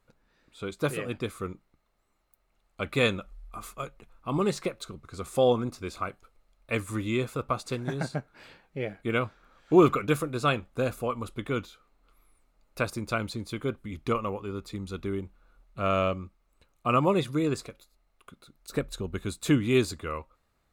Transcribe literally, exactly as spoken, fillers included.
So it's definitely yeah. different. Again, I've, I, I'm only skeptical because I've fallen into this hype every year for the past ten years. yeah. You know? Oh, they've got a different design, therefore it must be good. Testing time seems too good, but you don't know what the other teams are doing. Um, and I'm only really skept- skeptical because two years ago,